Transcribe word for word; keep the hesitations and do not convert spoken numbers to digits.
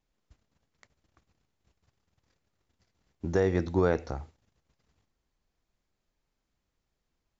дэвид гуэтта